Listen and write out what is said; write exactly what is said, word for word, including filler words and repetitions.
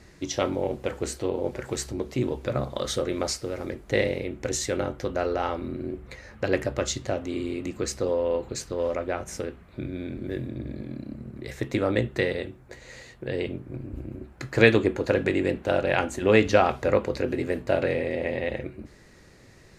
diciamo, per questo, per questo motivo, però sono rimasto veramente impressionato dalla, mh, dalle capacità di, di questo, questo ragazzo. Mh, effettivamente eh, credo che potrebbe diventare, anzi lo è già, però potrebbe diventare